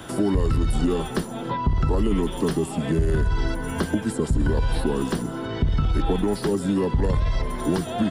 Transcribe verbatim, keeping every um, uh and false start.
Pola jodi a, parler notre tendance qui gagne, ou qui ça c'est rap choisi. Et pendant on choisit rap là, on